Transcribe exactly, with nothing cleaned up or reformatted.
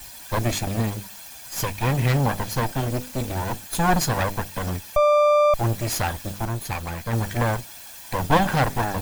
त्या दिशिल्ली second hand motorcycle विकती घेवप चड सवाय पडटली, पूण ती सारकी करून सांबाळटा म्हटल्यार तो बंद खार पडलो.